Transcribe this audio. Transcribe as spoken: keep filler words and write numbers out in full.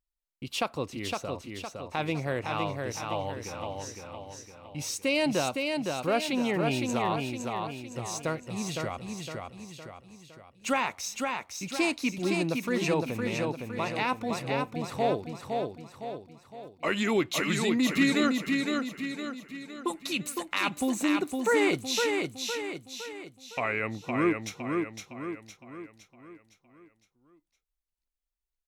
You chuckle to you yourself, chuckle to yourself, having heard having how heard this all goes. goes. goes. You stand up, stand up, brushing your knees off, and start eavesdropping. Drax, Drax, you can't keep leaving the fridge open, man. My apples won't be cold. Are you accusing me, Peter? Who keeps the apples in the fridge? I am Groot.